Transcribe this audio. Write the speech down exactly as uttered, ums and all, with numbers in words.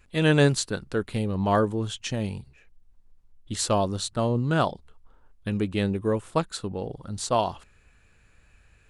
In an instant there came a marvelous change. He saw the stone melt and begin to grow flexible and soft.